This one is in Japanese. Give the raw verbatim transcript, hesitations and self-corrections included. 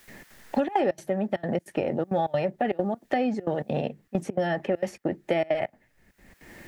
トライはしてみたんですけれども、やっぱり思った以上に道が険しくて、